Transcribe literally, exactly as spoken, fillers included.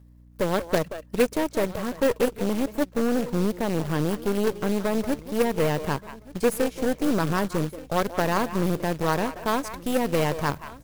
तौर पर ऋचा चड्ढा को एक महत्वपूर्ण भूमिका निभाने के लिए अनुबंधित किया गया था, जिसे श्रुति महाजन और पराग मेहता द्वारा कास्ट किया गया था।